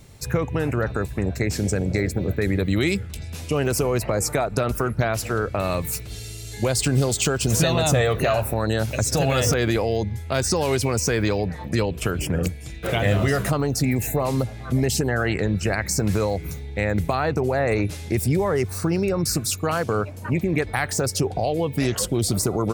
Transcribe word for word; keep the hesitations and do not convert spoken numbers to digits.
Kochman, Director of Communications and Engagement with A B W E. Joined as always by Scott Dunford, pastor of Western Hills Church in San Mateo, yeah. California. That's I still today. want to say the old, I still always want to say the old the old church name. God and knows. We are coming to you from Missionary in Jacksonville. And by the way, if you are a premium subscriber, you can get access to all of the exclusives that we're